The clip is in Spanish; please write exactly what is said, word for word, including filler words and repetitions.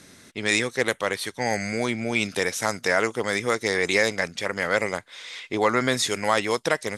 y me dijo que le pareció como muy, muy interesante, algo que me dijo de que debería de engancharme a verla. Igual me mencionó, hay otra que no